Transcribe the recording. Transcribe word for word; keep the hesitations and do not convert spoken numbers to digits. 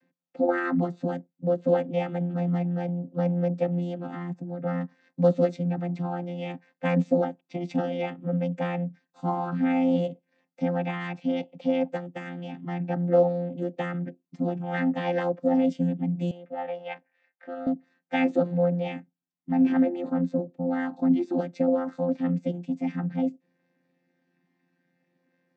เพราะว่าบทสวดบทสวดเนี่ยมันมันมันมันมันมันจะมีว่าสมมุติว่าบทสวดชินบัญชรอย่างเงี้ยการสวดเฉยๆอะมันเป็นการขอให้เทวดาเทเทพต่างๆเนี่ยมาดำรงอยู่ตามส่วนของร่างกายเราเพื่อให้ชีวิตมันดีเพื่ออะไรเงี้ยคือการสวดมนต์เนี่ยมันทำให้มีความสุขเพราะว่าคนที่สวดเชื่อว่าเขาทำสิ่งที่จะทำให้